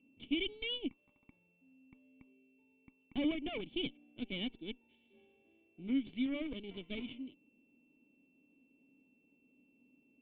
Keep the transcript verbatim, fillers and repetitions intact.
kidding me? Oh wait, no, it hit. Okay, that's good. Move zero and his evasion